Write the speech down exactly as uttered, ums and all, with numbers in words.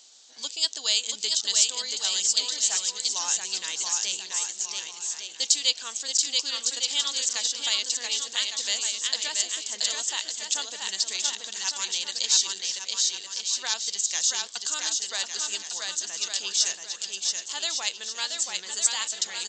Looking at the way Indigenous storytelling intersects with law in the United States. The two-day conference concluded with a panel discussion by attorneys and activists addressing potential effects the Trump administration could have on Native issues. Throughout the discussion, a common thread was the importance of education. Heather Whiteman runs Him as a staff attorney